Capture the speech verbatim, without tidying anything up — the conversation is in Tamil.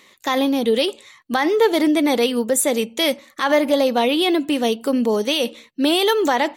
கலைஞருரை, வந்த விருந்தினரை உபசரித்து அவர்களை வழியனுப்பி வைக்கும் போதே மேலும் வர